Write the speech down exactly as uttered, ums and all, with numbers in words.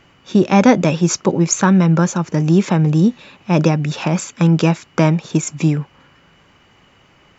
He added that he spoke with some members of the Lee family at their behest and gave them his view.